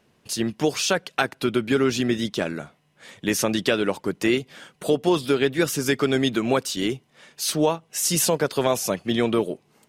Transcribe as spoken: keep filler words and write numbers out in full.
pour chaque acte de biologie médicale. Les syndicats, de leur côté, proposent de réduire ces économies de moitié, soit six cent quatre-vingt-cinq millions d'euros.